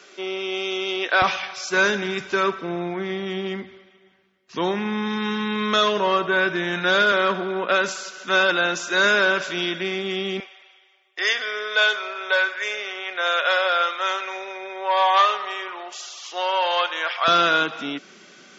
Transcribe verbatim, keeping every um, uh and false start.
أحسن تقويم ثم رددناه أسفل سافلين إلا الذين آمنوا وعملوا الصالحات